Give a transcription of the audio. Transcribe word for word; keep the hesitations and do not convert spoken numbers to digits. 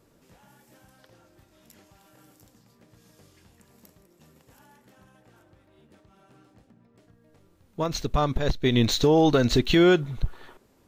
Once the pump has been installed and secured,